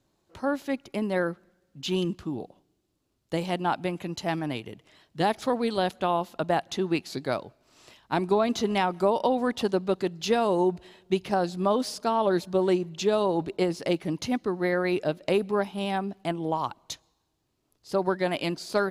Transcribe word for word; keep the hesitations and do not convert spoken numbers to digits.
perfect in their gene pool. They had not been contaminated. That's where we left off about two weeks ago. I'm going to now go over to the book of Job, because most scholars believe Job is a contemporary of Abraham and Lot. So we're going to insert